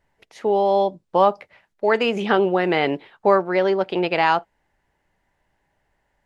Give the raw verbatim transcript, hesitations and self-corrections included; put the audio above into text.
tool, book for these young women who are really looking to get out